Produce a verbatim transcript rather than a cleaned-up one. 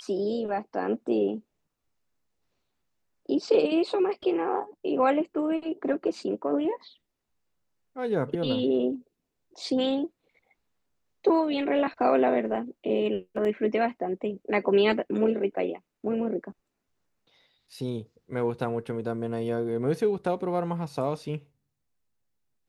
Sí, bastante. Hice eso más que nada. Igual estuve creo que cinco días Ah, ya, piola. y sí, estuvo bien relajado, la verdad. Eh, lo disfruté bastante. La comida muy rica ya, muy, muy rica. Sí, me gusta mucho a mí también allá. Me hubiese gustado probar más asado, sí.